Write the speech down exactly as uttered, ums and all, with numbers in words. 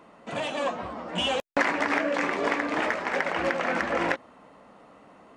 Prego di